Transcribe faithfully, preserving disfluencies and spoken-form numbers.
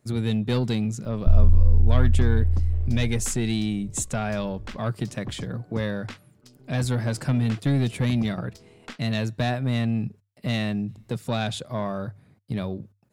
within buildings of, of larger megacity style architecture, where Ezra has come in through the train yard, and as Batman and the Flash are, you know,